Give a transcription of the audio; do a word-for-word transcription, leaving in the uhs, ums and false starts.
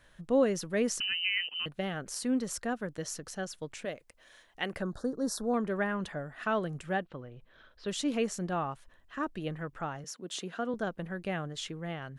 Boys Race Advance soon discovered this successful trick and completely swarmed around her, howling dreadfully, so she hastened off, happy in her prize, which she huddled up in her gown as she ran.